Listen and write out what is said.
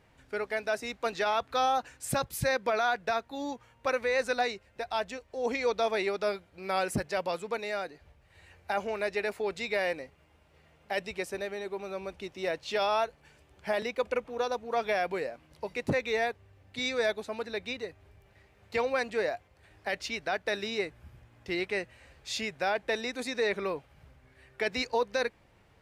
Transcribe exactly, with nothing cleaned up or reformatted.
फिर वो कहता सी पंजाब का सबसे बड़ा डाकू परवेज़ लाई, तो अज उही उहदा भाई उहदा नाल सज्जा बाजू बनिया। अज ए हुण जिहड़े फौजी गए ने ऐदी किसी ने भी नहीं कोई मजम्मत की है। चार हैलीकॉप्टर पूरा का पूरा गायब होया, वो कित्थे गया की होया कोई समझ लगी जे क्यों इंज होया? ए शहीदा टली है, ठीक है, शहीदा टली तुसीं देख लो, कदी उधर